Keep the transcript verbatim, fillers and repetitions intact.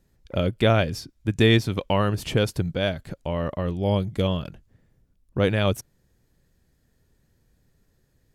Uh, guys, the days of arms, chest, and back are, are long gone. Right now it's